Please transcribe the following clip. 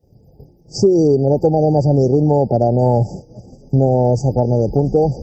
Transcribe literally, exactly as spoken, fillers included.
Sí, me lo tomaré más a mi ritmo para no, no sacarme de punto.